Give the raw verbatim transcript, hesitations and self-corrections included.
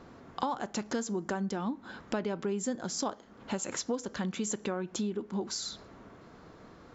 All attackers were gunned down, but their brazen assault has exposed the country's security loopholes.